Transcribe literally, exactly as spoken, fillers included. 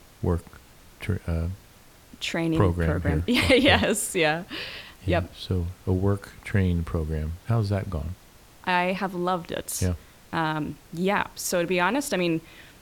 work tra- uh, training program. program. Yeah, okay. Yes, yeah. yeah. Yep. So a work train program. How's that gone? I have loved it. Yeah. Um, yeah. So to be honest, I mean,